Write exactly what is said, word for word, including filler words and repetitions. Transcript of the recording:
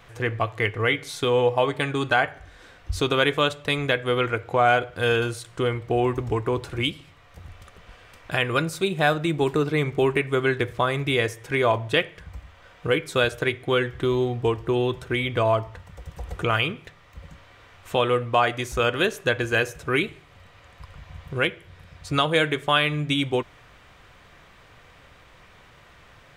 three bucket, right? So how we can do that? So the very first thing that we will require is to import Boto three. And once we have the Boto three imported, we will define the S three object, right? So S three equal to Boto three dot client, followed by the service, that is S three, right? So now we have defined the Boto